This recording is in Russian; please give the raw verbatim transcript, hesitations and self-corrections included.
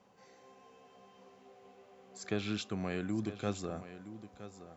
скажи что моя люда коза